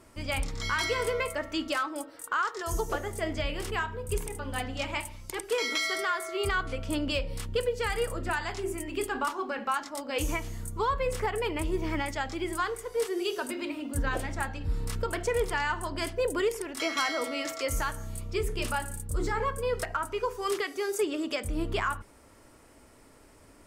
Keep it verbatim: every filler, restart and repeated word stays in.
जाए। आगे आगे मैं करती क्या हूँ, आप लोगों को पता चल जाएगा कि आपने किससे पंगा लिया है। जबकि दूसरे नाज़रीन आप देखेंगे कि बेचारी उजाला की जिंदगी तबाह बर्बाद हो गई है। वो अब इस घर में नहीं रहना चाहती, रिजवान के साथ अपनी जिंदगी कभी भी नहीं गुजारना चाहती। उसका बच्चा भी ज़ाया हो गया, इतनी बुरी सूरत हाल हो गई उसके साथ। जिसके बाद उजाला अपनी आपी को फ़ोन करती है, उनसे यही कहती है कि आप